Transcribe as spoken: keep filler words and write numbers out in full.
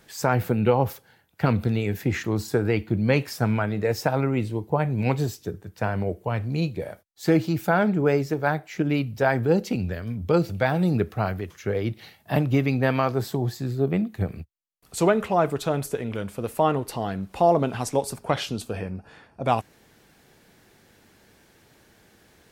siphoned off company officials so they could make some money. Their salaries were quite modest at the time, or quite meager. So he found ways of actually diverting them, both banning the private trade and giving them other sources of income. So when Clive returns to England for the final time, Parliament has lots of questions for him about